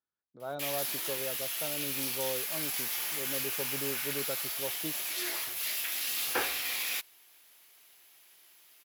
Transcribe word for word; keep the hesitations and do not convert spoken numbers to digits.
Dvaja nováčikovia, zastavený vývoj, oni si jednoducho budú, budú taký švostík.